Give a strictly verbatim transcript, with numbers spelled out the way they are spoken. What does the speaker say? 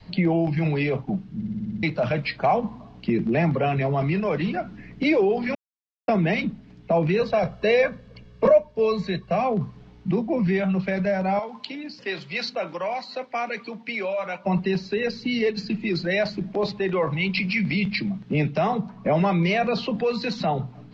que houve um erro direita radical, que, lembrando, é uma minoria, e houve um também, talvez até proposital, do governo federal, que fez vista grossa para que o pior acontecesse e ele se fizesse posteriormente de vítima. Então, é uma mera suposição.